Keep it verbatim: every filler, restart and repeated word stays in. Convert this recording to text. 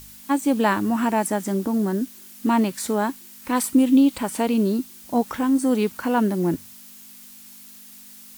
जेब्ला महाराजाजों दंमोन, मानेकश'आ काश्मीरनि थासारिनि अख्रां जरिब खालामदोंमोन।